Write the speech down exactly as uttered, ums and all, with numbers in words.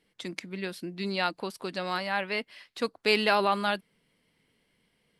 Çünkü biliyorsun dünya koskocaman yer ve çok belli alanlar